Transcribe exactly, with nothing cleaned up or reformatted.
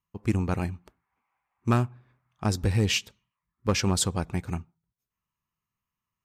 بیرون برایم. من از بهشت با شما صحبت میکنم.